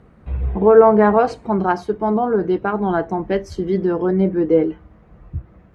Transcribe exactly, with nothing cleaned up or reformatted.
Roland Garros prendra cependant le départ dans la tempête suivi de René Bedel.